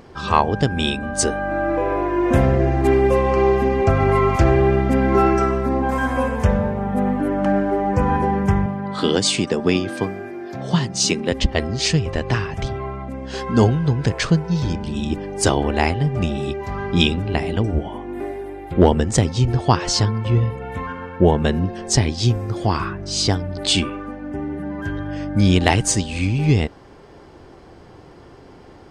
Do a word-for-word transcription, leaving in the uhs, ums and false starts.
豪的名字。和煦的微风唤醒了沉睡的大地，浓浓的春意里走来了你，迎来了我。我们在樱花相约，我们在樱花相聚。你来自愉悦